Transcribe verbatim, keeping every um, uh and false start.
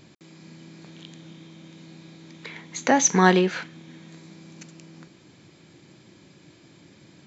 стас малиев